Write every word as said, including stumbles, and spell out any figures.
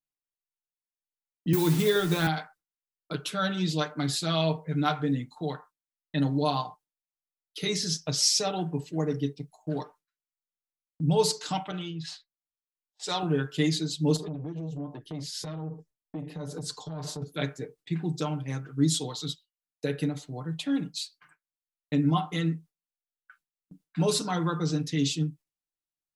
You will hear that attorneys like myself have not been in court in a while. Cases are settled before they get to court. Most companies settle their cases. Most individuals want their case settled because it's cost effective. People don't have the resources that can afford attorneys. And, my, and most of my representation